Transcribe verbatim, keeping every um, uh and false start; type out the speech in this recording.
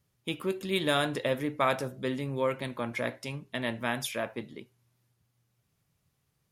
He quickly learned every part of building work and contracting, and advanced rapidly.